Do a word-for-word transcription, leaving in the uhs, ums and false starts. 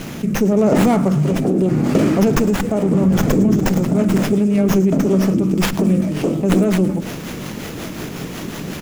Відчувала запах просто, але через пару, може через двадцять хвилин я вже відчула, що то тріскони. Я зразу